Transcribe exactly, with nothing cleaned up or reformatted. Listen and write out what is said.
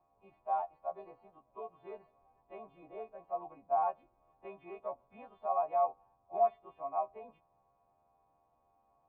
está estabelecido, todos eles têm direito à insalubridade, têm direito ao piso salarial constitucional, têm